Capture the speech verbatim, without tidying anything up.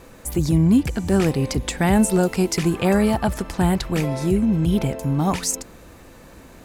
It's the unique ability to translocate to the area of the plant where you need it most.